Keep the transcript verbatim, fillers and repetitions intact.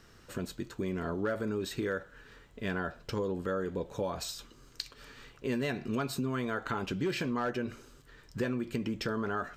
difference between our revenues here and our total variable costs. And then once knowing our contribution margin, then we can determine our